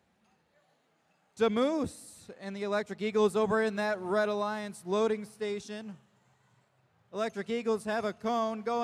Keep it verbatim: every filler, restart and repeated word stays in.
Damoose and the Electric Eagles over in that Red Alliance loading station. Electric Eagles have a cone going.